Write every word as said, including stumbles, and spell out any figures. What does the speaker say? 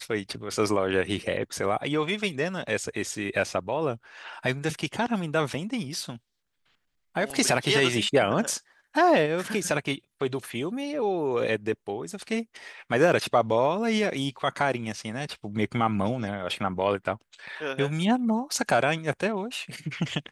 Foi tipo essas lojas ReHap, sei lá. E eu vi vendendo essa, esse, essa bola. Aí eu ainda fiquei, caramba, ainda vendem isso? Aí eu Um fiquei, será que já brinquedo assim? existia antes? É, eu fiquei, será que foi do filme ou é depois? Eu fiquei. Mas era tipo a bola e, a- e com a carinha assim, né? Tipo, meio que uma mão, né? Eu acho que na bola e tal. Eu, Aham. minha nossa, cara, ainda até hoje.